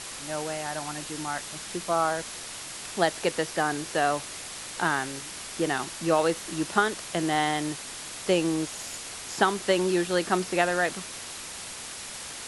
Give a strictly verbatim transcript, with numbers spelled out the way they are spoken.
no way, I don't want to do March. It's too far. Let's get this done. So, um, you know, you always, you punt, and then things, something usually comes together right before